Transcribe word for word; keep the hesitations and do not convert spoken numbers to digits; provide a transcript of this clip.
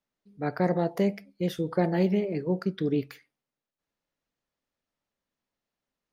Bakar batek ez zeukan aire egokiturik.